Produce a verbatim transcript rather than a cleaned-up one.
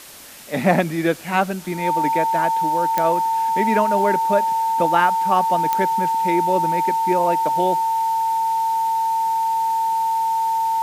and you just haven't been able to get that to work out. Maybe you don't know where to put the laptop on the Christmas table to make it feel like the whole